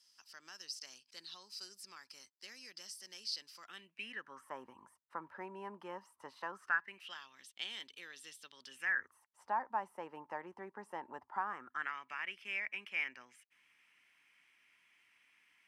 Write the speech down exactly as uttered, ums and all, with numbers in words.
for Mother's Day, then Whole Foods Market. They're your destination for unbeatable savings, from premium gifts to show-stopping flowers and irresistible desserts. Start by saving thirty-three percent with Prime on all body care and candles.